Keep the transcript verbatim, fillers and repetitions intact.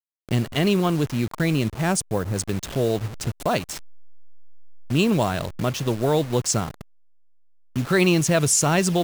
and anyone with a Ukrainian passport has been told to fight. Meanwhile, much of the world looks on. Ukrainians have a sizable